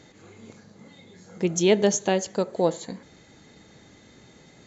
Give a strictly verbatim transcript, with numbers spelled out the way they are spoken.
где достать кокосы